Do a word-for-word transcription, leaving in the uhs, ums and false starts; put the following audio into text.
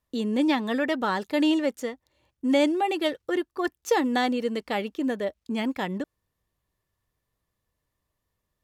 ഇന്ന് ഞങ്ങളുടെ ബാൽക്കണിയിൽ വെച്ച് നെന്മണികൾ ഒരു കൊച്ചു അണ്ണാൻ ഇരുന്ന് കഴിക്കുന്നത് ഞാൻ കണ്ടു.